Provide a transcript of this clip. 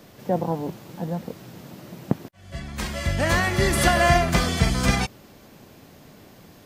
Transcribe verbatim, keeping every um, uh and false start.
Super bravo, à bientôt.